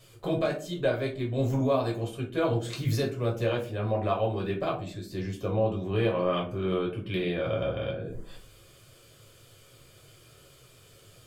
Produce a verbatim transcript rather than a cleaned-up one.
compatible avec les bons vouloirs des constructeurs, donc ce qui faisait tout l'intérêt finalement de la Rome au départ, puisque c'était justement d'ouvrir un peu toutes les... Euh,